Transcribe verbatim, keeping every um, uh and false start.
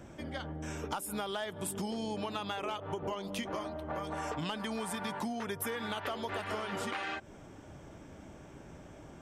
Asina life bu school, mona my rap bu bunky. Mandi wuzi di cool, the ten nata moka konji.